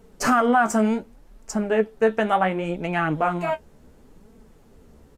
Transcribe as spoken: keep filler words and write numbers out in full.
ฉันล่ะฉันฉันได้ได้เป็นอะไรในในงานบ้าง